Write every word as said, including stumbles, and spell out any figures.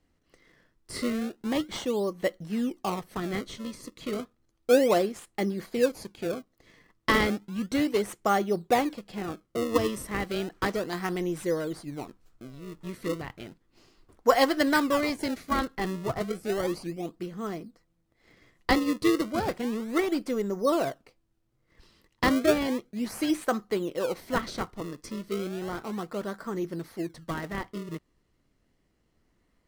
to make sure that you are financially secure always, and you feel secure. And you do this by your bank account always having, I don't know how many zeros you want. You, you fill that in. Whatever the number is in front and whatever zeros you want behind. And you do the work, and you're really doing the work. And then you see something, it'll flash up on the T V, and you're like, oh my God, I can't even afford to buy that. Even if